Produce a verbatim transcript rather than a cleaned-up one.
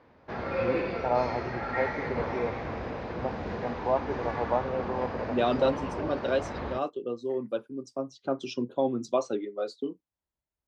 keine Ahnung, halt die Zeit gibt oder für dann Kroatien oder Hawaii oder sowas. Oder ja, und dann sind es immer dreißig Grad oder so und bei fünfundzwanzig kannst du schon kaum ins Wasser gehen, weißt du?